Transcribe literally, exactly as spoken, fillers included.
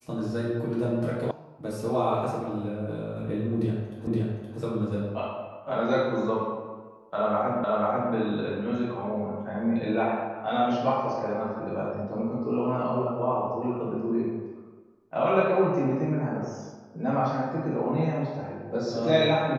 اصلا ازاي كل ده متركب، بس هو على حسب ال- المود يعني المود يعني حسب المزاج. أ- انا زيك بالظبط. انا بحب انا بحب ال- الميوزك عموما، فاهمني؟ اللحن. انا مش بحفظ كلمات، خلي بالك. انت ممكن تقول له انا اقول لك واو، تقول لي طب بتقول ايه؟ اقول لك اول كلمتين منها بس، انما عشان افتكر الاغنيه مستحيل. بس تلاقي اه اللحن